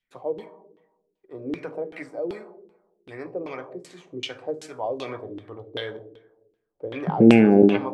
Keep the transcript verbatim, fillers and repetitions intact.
صحابي ان انت تركز قوي، لان انت لو مركزتش مش هتحس بعظمه البلوتايه دي. فاهمني؟ عكس امم لما